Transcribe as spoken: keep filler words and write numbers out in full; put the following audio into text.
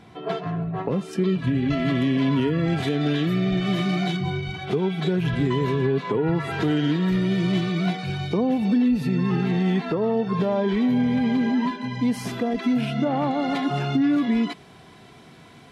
Посредине земли, то в дожде, то в пыли, то вблизи, то вдали, искать и ждать, любить.